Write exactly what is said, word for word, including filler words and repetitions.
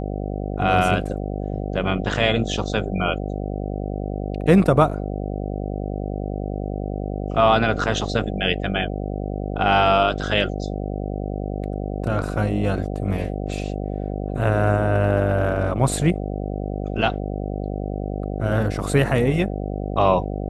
خلاص آه ابدأ. تمام. تخيل انت شخصيه في دماغك. انت بقى. اه انا اللي اتخيل شخصيه في دماغي. تمام. آه تخيلت. تخيلت ماشي. آه مصري. لا. آه شخصية حقيقية. اه.